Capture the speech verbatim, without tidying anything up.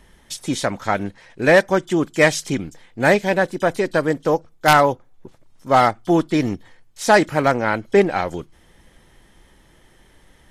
ที่สําคัญและก็จูดแก๊สทิ่มในขณะที่ประเทศตะวันตกกล่าวว่าปูตินใช้พลังงานเป็นอาวุธ